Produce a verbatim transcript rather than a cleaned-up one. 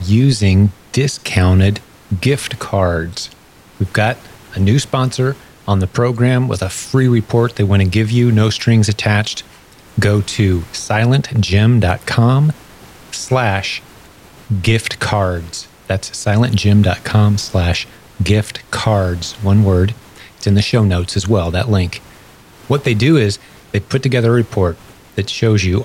using discounted gift cards. We've got a new sponsor on the program with a free report they want to give you, no strings attached. Go to silentgym.com slash gift cards. That's silentgym.com slash gift cards. One word. It's in the show notes as well, that link. What they do is they put together a report that shows you